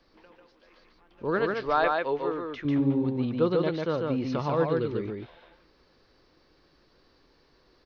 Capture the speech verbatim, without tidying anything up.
We're gonna, We're gonna drive, drive over to, to the building next to the Sahara delivery.